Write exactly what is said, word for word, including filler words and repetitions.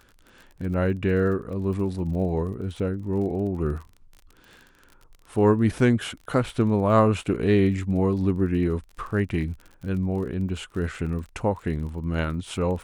and I dare a little the more as I grow older. For methinks custom allows to age more liberty of prating and more indiscretion of talking of a man's self